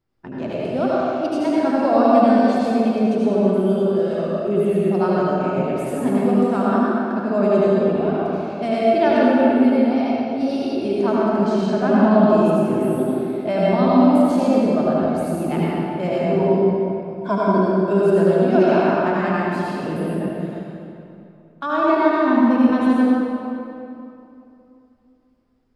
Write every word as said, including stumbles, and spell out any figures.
gerekiyor. İçine kakao ya da işte birinci boynuzu, üzüm falan da koyabilirsin. Hani yok tamamen kakao ile oluyor. Ee, biraz da üzerine bir tatlı kaşığı kadar bal istiyorsun. Ee, bal şeyle kullanabilirsin yine. Ee, bu tatlının özden oluyor ya, herhangi bir şey özünü. Aynen aynen. Peki mesela